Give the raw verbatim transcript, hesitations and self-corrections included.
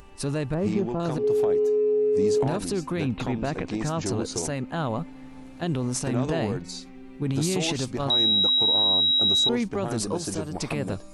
So they bade your father, to fight these and after agreeing to be back at the castle Jerusalem. At the same hour, and on the same day, words, when a year should have passed, three brothers all started together